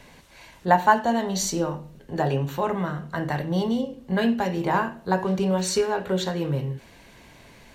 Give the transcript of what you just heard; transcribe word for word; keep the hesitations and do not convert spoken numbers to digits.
La falta d'emissió de l'informe en termini no impedirà la continuació del procediment.